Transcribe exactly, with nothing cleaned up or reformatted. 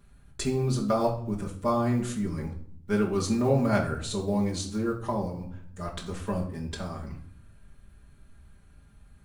teams about with a fine feeling that it was no matter so long as their column got to the front in time.